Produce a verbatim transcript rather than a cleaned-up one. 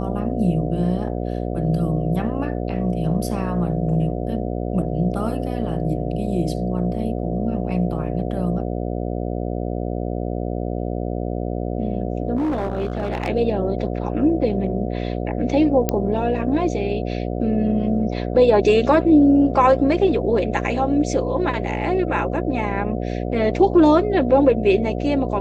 lo lắng nhiều ghê á. Bình thường nhắm mắt ăn thì không sao, mà nhiều cái bệnh tới cái là nhìn cái gì xung quanh thấy cũng không an toàn hết trơn á. Ừ, đúng rồi, thời đại bây giờ thực phẩm thì mình cảm thấy vô cùng lo lắng á chị. Ừm, bây giờ chị có coi mấy cái vụ hiện tại không, sữa mà để vào các nhà ờ, thuốc lớn, trong bệnh viện này kia mà còn